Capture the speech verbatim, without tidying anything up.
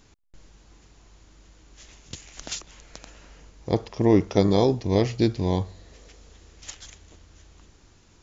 открой канал дважды два